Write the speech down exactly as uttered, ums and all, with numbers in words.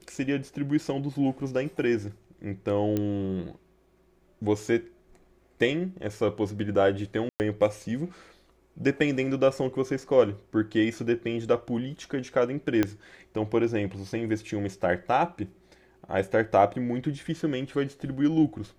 que seria a distribuição dos lucros da empresa. Então, você tem essa possibilidade de ter um ganho passivo dependendo da ação que você escolhe, porque isso depende da política de cada empresa. Então, por exemplo, se você investir em uma startup, a startup muito dificilmente vai distribuir lucros,